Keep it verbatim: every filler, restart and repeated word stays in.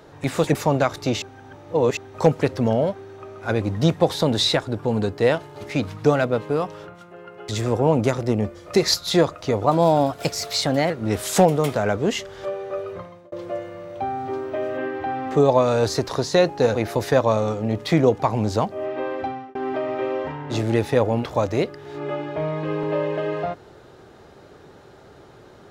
Il faut un fond d'artichaut hache complètement, avec dix pour cent de chair de pomme de terre, et puis dans la vapeur. Je veux vraiment garder une texture qui est vraiment exceptionnelle, mais fondante à la bouche. Pour euh, cette recette, il faut faire euh, une tuile au parmesan. Je voulais faire en trois D.